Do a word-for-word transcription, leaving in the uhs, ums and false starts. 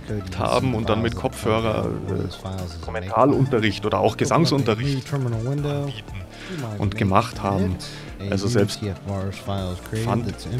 haben und dann mit Kopfhörer äh, Mentalunterricht oder auch Gesangsunterricht anbieten und gemacht haben. Also selbst fand